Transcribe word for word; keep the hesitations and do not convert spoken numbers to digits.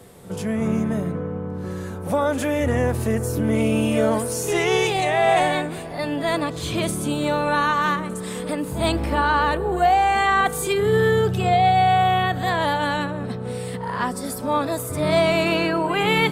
Dreaming, wondering if it's me you'll see it. And then I kiss your eyes and thank God we're together. I just wanna stay with